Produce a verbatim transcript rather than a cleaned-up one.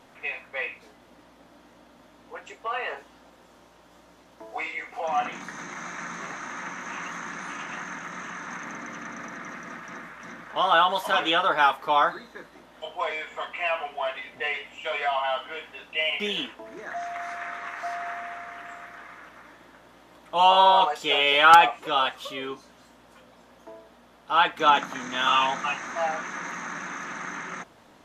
Can't wait. What you playing? Wii U Party. Well, I almost had the other half car. We'll play this on camera one of these days to show y'all how good this game is. Okay, I got you. I got you now.